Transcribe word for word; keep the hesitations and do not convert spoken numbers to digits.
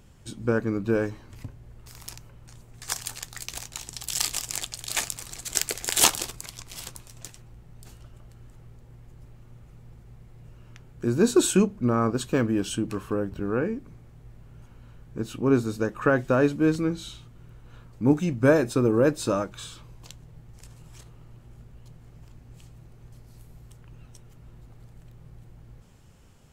back in the day. Is this a soup? Nah, this can't be a super refractor, right? It's, what is this, that cracked ice business? Mookie Betts of the Red Sox.